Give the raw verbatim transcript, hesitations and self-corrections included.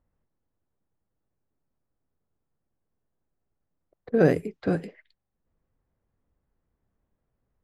对对。